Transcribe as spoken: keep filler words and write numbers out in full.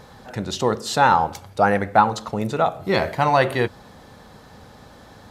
can distort the sound. Dynamic balance cleans it up. Yeah, kind of like if